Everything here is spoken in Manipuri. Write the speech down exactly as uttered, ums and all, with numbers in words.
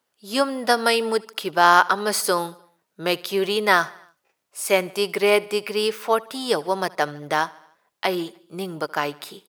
ꯌꯨꯝꯗ ꯃꯩ ꯃꯨꯠꯈꯤꯕ ꯑꯃꯁꯨꯡ ꯃꯦꯔꯀ꯭ꯌꯨꯔꯤꯅ ꯁꯦꯟꯇꯤꯒ꯭ꯔꯦꯗ ꯗꯤꯒ꯭ꯔꯤ ꯐꯣꯔꯇꯤ ꯌꯧꯕ ꯃꯇꯝꯗ ꯑꯩ ꯅꯤꯡꯕ ꯀꯥꯏꯈꯤ꯫